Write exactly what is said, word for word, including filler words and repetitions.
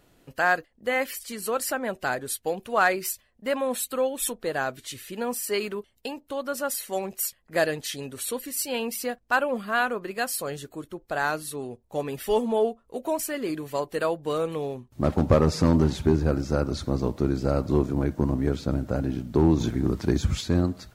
déficits orçamentários pontuais, demonstrou superávit financeiro em todas as fontes, garantindo suficiência para honrar obrigações de curto prazo, como informou o conselheiro Walter Albano. Na comparação das despesas realizadas com as autorizadas, houve uma economia orçamentária de doze vírgula três por cento,